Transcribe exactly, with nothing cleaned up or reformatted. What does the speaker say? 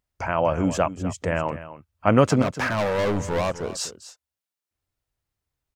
power, who's up, who's down. I'm not talking about power over others.